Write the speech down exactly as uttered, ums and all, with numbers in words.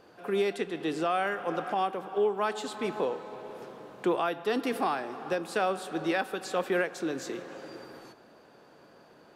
created a desire on the part of all righteous people to identify themselves with the efforts of Your Excellency.